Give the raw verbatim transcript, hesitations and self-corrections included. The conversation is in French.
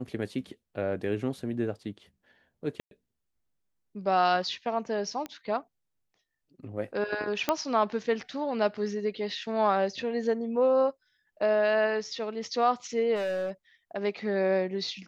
climatique à des régions semi-désertiques. Ok. Bah, super intéressant en tout cas. Ouais. Euh, je pense qu'on a un peu fait le tour. On a posé des questions euh, sur les animaux, euh, sur l'histoire, tu sais, euh, avec euh, le sultan